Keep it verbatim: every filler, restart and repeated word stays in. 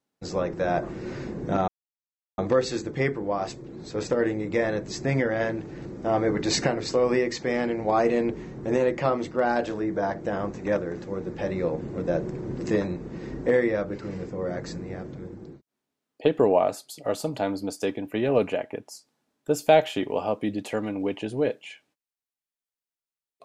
like that, um, versus the paper wasp. So starting again at the stinger end, um, it would just kind of slowly expand and widen, and then it comes gradually back down together toward the petiole, or that thin area between the thorax and the abdomen. Paper wasps are sometimes mistaken for yellow jackets. This fact sheet will help you determine which is which.